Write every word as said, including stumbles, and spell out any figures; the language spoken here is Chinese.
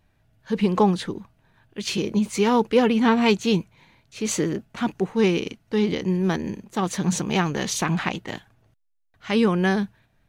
和平共处，而且你只要不要离它太近，其实它不会对人们造成什么样的伤害的。还有呢，